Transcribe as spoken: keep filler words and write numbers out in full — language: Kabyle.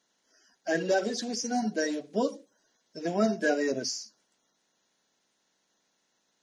Allaɣ-is wissen anda yewweḍ d wanda ires.